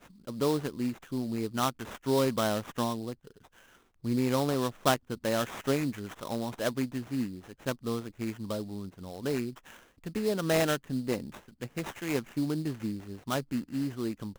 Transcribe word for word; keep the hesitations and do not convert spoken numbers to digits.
of those at least whom we have not destroyed by our strong liquors. We need only reflect that they are strangers to almost every disease, except those occasioned by wounds and old age, to be in a manner convinced that the history of human diseases might be easily completed